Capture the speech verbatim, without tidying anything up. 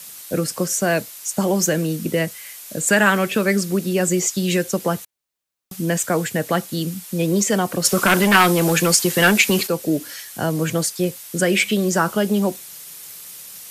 Rusko se stalo zemí, kde se ráno člověk zbudí a zjistí, že co platí, dneska už neplatí. Mění se naprosto kardinálně možnosti finančních toků, možnosti zajištění základního